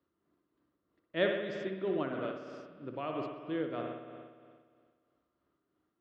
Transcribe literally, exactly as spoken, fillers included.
Every single one of us, the Bible's clear about it.